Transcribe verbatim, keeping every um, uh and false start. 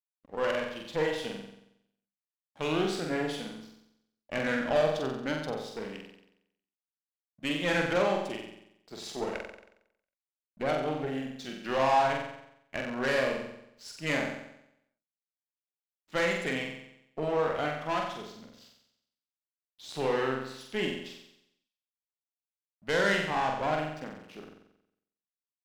or agitation, hallucinations, and an altered mental state. The inability to sweat. That will lead to dry and red skin, fainting or unconsciousness, slurred speech, very high body temperature,